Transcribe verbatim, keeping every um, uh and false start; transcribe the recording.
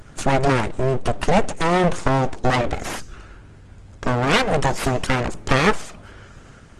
voor daar in de klet and hold like this. Alright, well that's some kind of path.